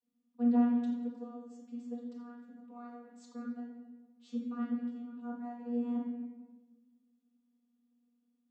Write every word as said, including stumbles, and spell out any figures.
When Dinah took the clothes and piece at a time from the boiler and scrubbed them, she finally came about ready in.